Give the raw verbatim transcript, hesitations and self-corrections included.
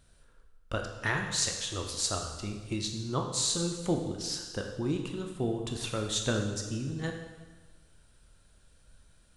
But our section of society is not so faultless that we can afford to throw stones even at